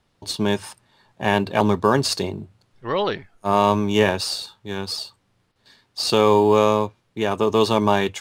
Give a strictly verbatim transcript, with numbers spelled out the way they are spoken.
Goldsmith and Elmer Bernstein. Really? Um, yes, yes. So, uh, yeah, th those are my